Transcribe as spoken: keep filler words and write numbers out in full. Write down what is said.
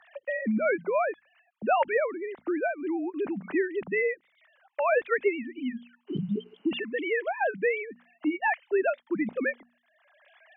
Nice guys. I'll be able to get him through that little little period there. I just reckon he's, he's wishes that he ever has been. He actually does put in some effort.